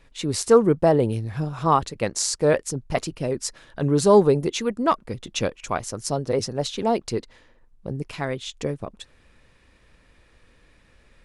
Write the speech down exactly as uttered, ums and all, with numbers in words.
She was still rebelling in her heart against skirts and petticoats, and resolving that she would not go to church twice on Sundays unless she liked it, when the carriage drove up.